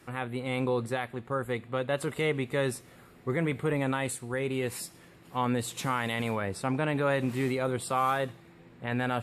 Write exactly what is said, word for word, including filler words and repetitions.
don't have the angle exactly perfect, but that's okay because we're going to be putting a nice radius on this chine anyway. So I'm going to go ahead and do the other side, and then I'll